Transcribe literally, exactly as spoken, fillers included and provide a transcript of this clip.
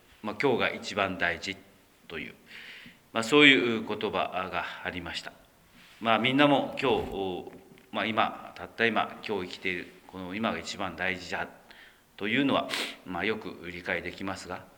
まあ、今日が一番大事という、まあ、そういう言葉がありました。まあ、みんなも今日、まあ、今たった今今日生きているこの今が一番大事だというのは、まあ、よく理解できますが、